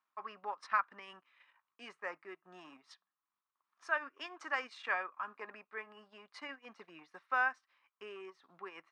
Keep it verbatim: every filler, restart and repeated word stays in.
Are we what's happening? Is there good news? So in today's show, I'm going to be bringing you two interviews. The first is with